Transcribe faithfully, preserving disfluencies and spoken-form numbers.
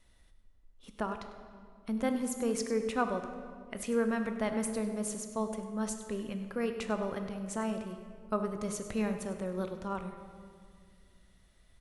he thought, and then his face grew troubled as he remembered that Mister and Missus Fulton must be in great trouble and anxiety over the disappearance of their little daughter.